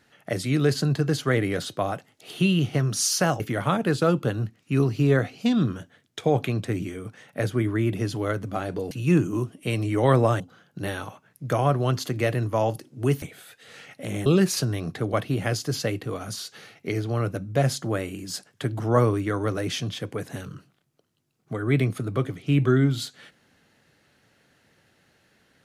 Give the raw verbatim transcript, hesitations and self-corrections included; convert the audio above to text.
As you listen to this radio spot, he himself, if your heart is open, you'll hear him talking to you as we read his word, the Bible, you in your life. Now, God wants to get involved with you, and listening to what he has to say to us is one of the best ways to grow your relationship with him. We're reading from the book of Hebrews.